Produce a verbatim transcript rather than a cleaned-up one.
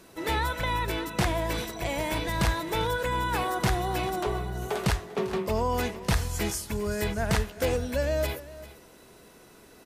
Hoy si suena el teléfono